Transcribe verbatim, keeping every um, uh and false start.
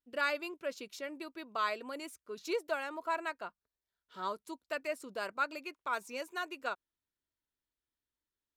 Driving प्रशिक्षण दिवपी बायल मनीस कशीच दोळ्यांमुखार नाका. हांव चुकतां तें सुदारपाक लेगीत पासिंयेंस ना तिका.